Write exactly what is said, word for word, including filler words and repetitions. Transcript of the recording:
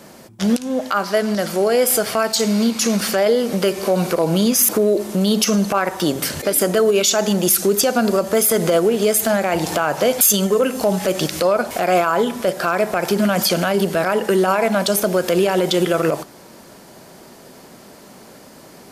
Nu avem nevoie să facem niciun fel de compromis cu niciun partid. P S D-ul ieșea din discuție pentru că P S D-ul este în realitate singurul competitor real pe care Partidul Național Liberal îl are în această bătălie a alegerilor locale.